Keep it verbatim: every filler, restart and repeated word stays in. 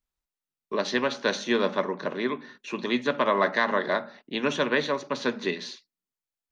La seva estació de ferrocarril s'utilitza per a la càrrega i no serveix als passatgers.